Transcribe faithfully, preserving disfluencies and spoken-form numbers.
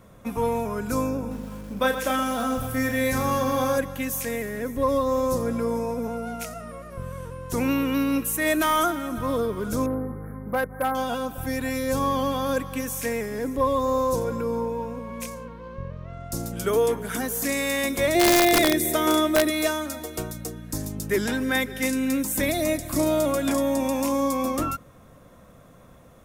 बोलूं बता फिर और किसे बोलूं, तुमसे ना बोलूं बता फिर और किसे बोलूं। लोग हंसेंगे सांवरिया दिल में किनसे खोलूं।